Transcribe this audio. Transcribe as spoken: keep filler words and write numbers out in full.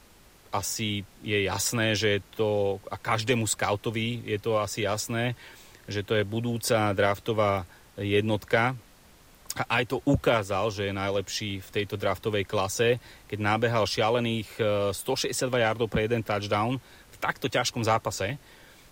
asi je jasné, že je to, a každému skautovi je to asi jasné, že to je budúca draftová jednotka. A aj to ukázal, že je najlepší v tejto draftovej klase, keď nabehal šialených stošesťdesiatdva yardov pre jeden touchdown v takto ťažkom zápase.